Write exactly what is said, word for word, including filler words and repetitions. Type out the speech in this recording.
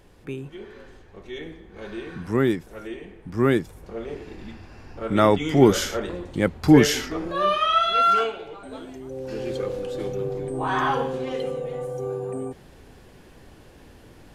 B. Breathe. Breathe. Now push. Yeah, push. Wow.